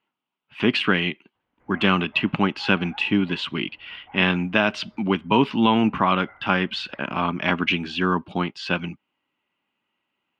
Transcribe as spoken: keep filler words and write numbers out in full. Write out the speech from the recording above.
Fixed rate, we're down to two point seven two this week, and that's with both loan product types um, averaging zero point seven